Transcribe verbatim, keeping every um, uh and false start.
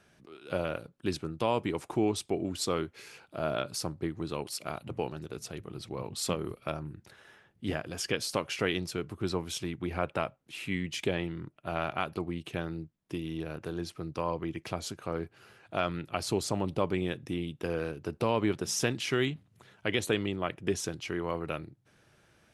uh, Lisbon derby, of course, but also uh, some big results at the bottom end of the table as well. So, um, yeah, let's get stuck straight into it, because obviously we had that huge game uh, at the weekend, the uh, the Lisbon derby, the Clásico. Um, I saw someone dubbing it the the the derby of the century. I guess they mean like this century rather than